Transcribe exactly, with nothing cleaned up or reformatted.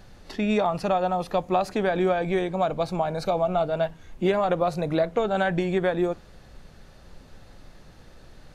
Three answer आ जाना, उसका plus की वैल्यू आएगी, एक हमारे पास माइनस का वन आ जाना है, ये हमारे पास निगलेक्ट हो जाना है डी की वैल्यू।